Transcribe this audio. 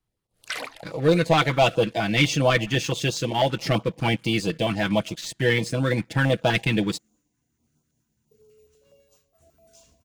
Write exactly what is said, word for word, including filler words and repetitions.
We're going to talk about the uh, nationwide judicial system, all the Trump appointees that don't have much experience. Then we're going to turn it back into Wisconsin.